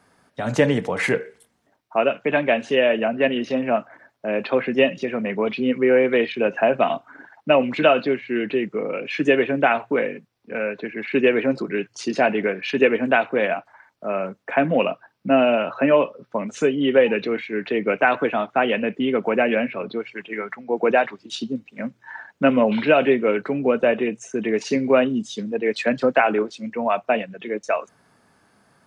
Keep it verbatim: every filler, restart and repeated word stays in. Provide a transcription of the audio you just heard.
杨建立博士。好的，非常感谢杨建立先生，呃，抽时间接受美国之音 V O A 卫视的采访。那我们知道，就是这个世界卫生大会，呃，就是世界卫生组织旗下这个世界卫生大会啊，呃，开幕了。那很有讽刺意味的就是，这个大会上发言的第一个国家元首就是这个中国国家主席习近平。那么我们知道，这个中国在这次这个新冠疫情的这个全球大流行中啊，扮演的这个角色。